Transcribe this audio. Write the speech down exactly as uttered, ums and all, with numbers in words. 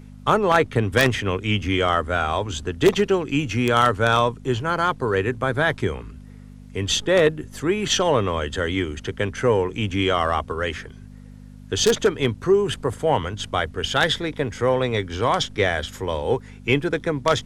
Unlike conventional E G R valves, the digital E G R valve is not operated by vacuum. Instead, three solenoids are used to control E G R operation. The system improves performance by precisely controlling exhaust gas flow into the combustion